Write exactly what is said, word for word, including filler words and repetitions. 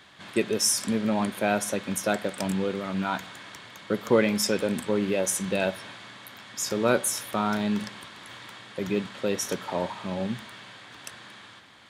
get this moving along fast, I can stack up on wood where I'm not recording so it doesn't bore you guys to death. So let's find a good place to call home.